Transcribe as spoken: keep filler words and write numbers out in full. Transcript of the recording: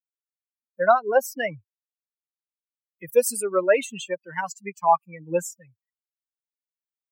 They're not listening. If this is a relationship, there has to be talking and listening.